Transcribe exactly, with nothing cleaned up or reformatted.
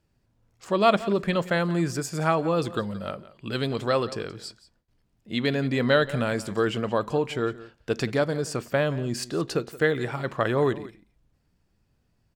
For a lot of Filipino families, this is how it was growing up, living with relatives. Even in the Americanized version of our culture, the togetherness of families still took fairly high priority.